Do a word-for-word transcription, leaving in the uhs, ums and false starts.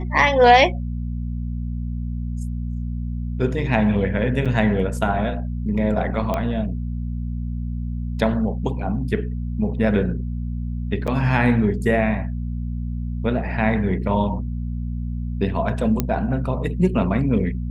Hai người. Tôi thích hai người hết chứ hai người là sai á. Nghe lại câu hỏi nha. Trong một bức ảnh chụp một gia đình thì có hai người cha với lại hai người con, thì hỏi trong bức ảnh nó có ít nhất là mấy người?